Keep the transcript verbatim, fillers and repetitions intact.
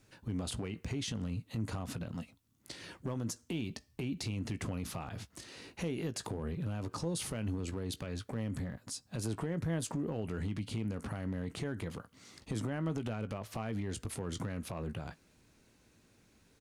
We must wait patiently and confidently. Romans eight, eighteen through twenty-five. Hey, it's Corey, and I have a close friend who was raised by his grandparents. As his grandparents grew older, he became their primary caregiver. His grandmother died about five years before his grandfather died.